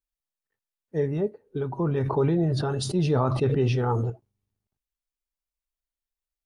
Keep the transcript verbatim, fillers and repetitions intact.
Ev yek li gor lêkolînên zanistî jî hatiye pêjirandin.